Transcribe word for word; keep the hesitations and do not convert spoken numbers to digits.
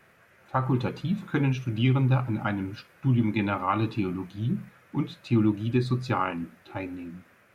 Fakultativ können Studierende an einem Studium Generale Theologie und Theologie des Sozialen teilnehmen.